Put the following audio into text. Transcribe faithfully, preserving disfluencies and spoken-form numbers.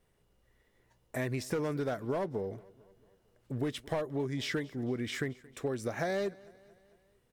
and he's still under that rubble, which part will he shrink? Would he shrink towards the head?